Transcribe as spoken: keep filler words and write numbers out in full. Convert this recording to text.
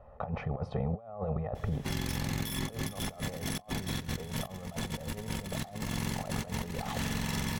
country was doing well and we had peace. This nostalgia is obviously based on romanticization and, quite frankly, I